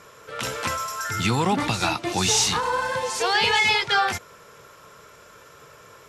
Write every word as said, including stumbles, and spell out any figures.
ヨーロッパが美味しい。そう言われると